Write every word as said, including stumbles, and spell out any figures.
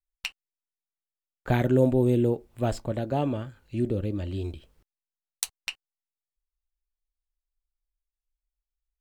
Kar lombo welo Vasco da Gama yudore Malindi.